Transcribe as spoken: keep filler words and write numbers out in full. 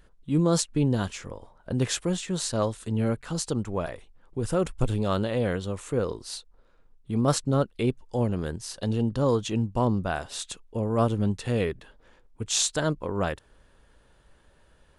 You must be natural and express yourself in your accustomed way, without putting on airs or frills. You must not ape ornaments and indulge in bombast or rhodomontade, which stamp a right